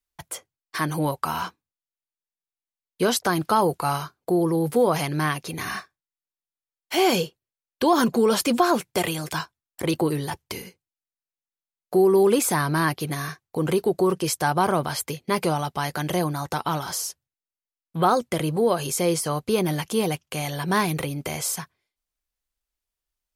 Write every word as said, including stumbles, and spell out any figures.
Hän huokaa. Jostain kaukaa kuuluu vuohen määkinää. Hei, tuohan kuulosti Valtterilta, Riku yllättyy. Kuuluu lisää määkinää, kun Riku kurkistaa varovasti näköalapaikan reunalta alas. Valtteri vuohi seisoo pienellä kielekkeellä mäen rinteessä